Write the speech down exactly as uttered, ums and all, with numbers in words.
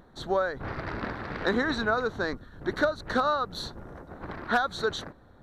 Sway. And here's another thing, because cubs have such